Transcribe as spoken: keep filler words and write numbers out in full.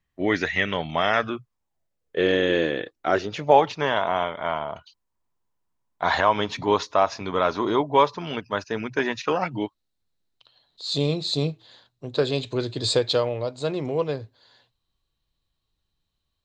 coisa, renomado, é, a gente volte, né, a, a, a realmente gostar assim do Brasil. Eu gosto muito, mas tem muita gente que largou. Sim, sim. Muita gente, depois daquele sete a um lá, desanimou, né?